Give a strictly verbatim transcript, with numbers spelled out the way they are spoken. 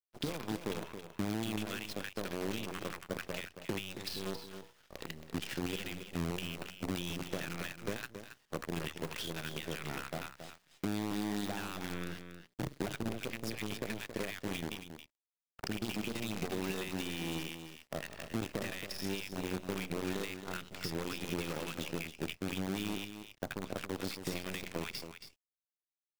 Io ho avuto minima rispetto a voi, perché penso di fruire di internet proprio nel corso della mia giornata. La, la comunicazione che si crea, quindi dividere in bolle di eh, interessi, in bolle anche se vuoi ideologiche, e quindi la contrapposizione in questo